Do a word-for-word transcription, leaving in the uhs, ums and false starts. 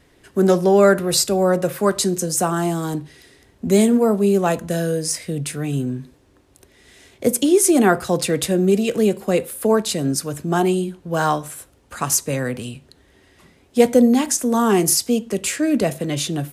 When the Lord restored the fortunes of Zion, then were we like those who dream. It's easy in our culture to immediately equate fortunes with money, wealth, prosperity. Yet the next lines speak the true definition of